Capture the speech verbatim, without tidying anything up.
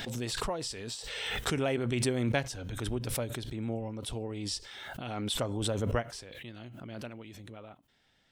of this crisis, could Labour be doing better? Because would the focus be more on the Tories' um, struggles over Brexit? You know, I mean, I don't know what you think about that.